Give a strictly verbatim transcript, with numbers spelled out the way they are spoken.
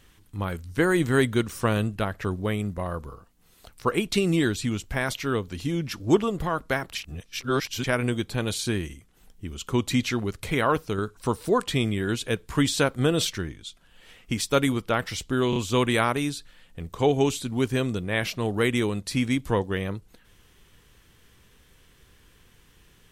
my very, very good friend, Doctor Wayne Barber. For eighteen years, he was pastor of the huge Woodland Park Baptist Church in Chattanooga, Tennessee. He was co-teacher with Kay Arthur for fourteen years at Precept Ministries. He studied with Doctor Spiro Zodhiates and co-hosted with him the national radio and T V program